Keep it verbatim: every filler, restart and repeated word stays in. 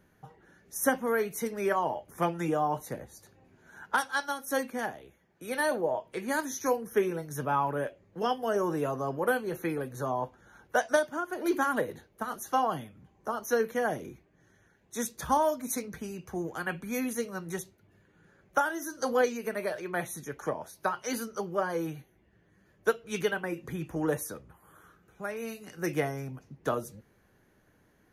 separating the art from the artist. And, and that's okay. You know what? If you have strong feelings about it, one way or the other, whatever your feelings are, they're, they're perfectly valid. That's fine. That's okay. Just targeting people and abusing them, just... that isn't the way you're going to get your message across. That isn't the way that you're going to make people listen. Playing the game doesn't.